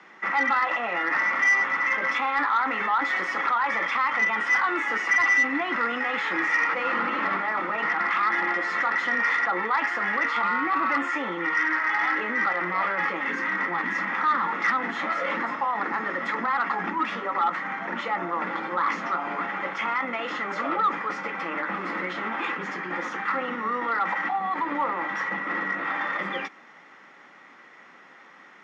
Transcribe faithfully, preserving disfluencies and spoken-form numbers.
And by air, the Tan Army launched a surprise attack against unsuspecting neighboring nations. They leave in their wake a path of destruction, the likes of which have never been seen. In but a matter of days, once proud townships have fallen under the tyrannical boot heel of General Plastro, the Tan Nation's ruthless dictator whose vision is to be the supreme ruler of all the world.